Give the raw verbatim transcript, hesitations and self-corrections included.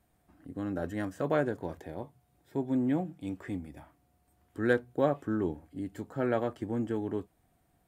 이거는 나중에 한번 써봐야 될 것 같아요. 소분용 잉크입니다. 블랙과 블루 이 두 컬러가 기본적으로